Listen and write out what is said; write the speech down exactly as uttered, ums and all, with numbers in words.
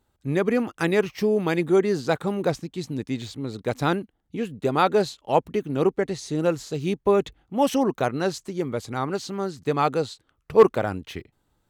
نیٔبرِم اَنٮ۪ر چھُ منہِ گٲڈِس زخم گژھنہٕ کِس نٔتیٖجَس منٛز گژھان، یُس دٮ۪ماغس آپٹک نٔرٛو پٮ۪ٹھٕ سِگنل صحیح پٲٹھۍ موصوٗل کرنس تہٕ یِم ویژھناونس منٛز دٮ۪ماغس ٹھوٚر کران چھِ۔